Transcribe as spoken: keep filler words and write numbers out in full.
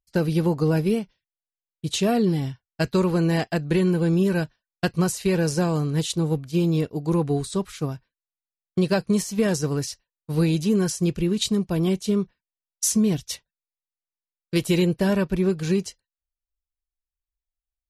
что в его голове печальная, оторванная от бренного мира атмосфера зала ночного бдения у гроба усопшего никак не связывалась воедино с непривычным понятием «смерть». Ведь Рентаро привык жить